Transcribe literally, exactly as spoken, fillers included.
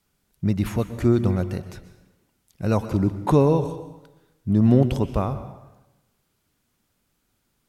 mais des fois que dans la tête. Alors que le corps ne montre pas